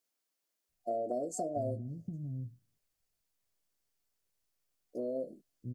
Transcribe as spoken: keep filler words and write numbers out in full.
Ờ đấy xong rồi. Rồi